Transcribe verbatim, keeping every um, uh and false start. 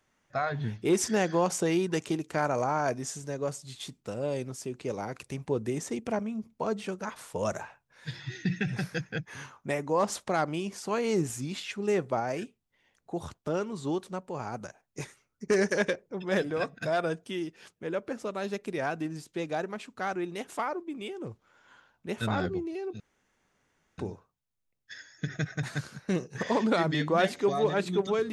Tarde? Esse negócio aí daquele cara lá, desses negócios de titã e não sei o que lá, que tem poder, isso aí pra mim pode jogar fora. O negócio pra mim só existe o Levi cortando os outros na porrada. O melhor cara que. Melhor personagem é criado. Eles pegaram e machucaram ele. Nerfaram o menino. Não, Nerfaram é o bom. menino, pô. Ô, meu amigo, Primeiro, acho que eu vou, nerfaram acho ele que eu no vou